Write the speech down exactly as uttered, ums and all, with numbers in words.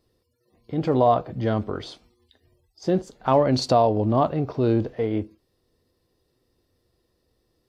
Interlock jumpers. Since our install will not include a